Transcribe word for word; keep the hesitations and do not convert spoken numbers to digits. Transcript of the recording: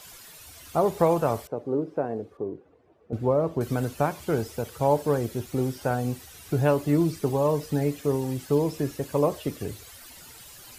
Our products are Bluesign approved and work with manufacturers that cooperate with Bluesign to help use the world's natural resources ecologically.